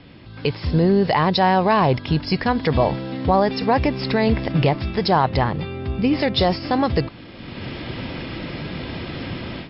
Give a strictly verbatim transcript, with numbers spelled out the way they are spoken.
Its smooth, agile ride keeps you comfortable, while its rugged strength gets the job done. These are just some of the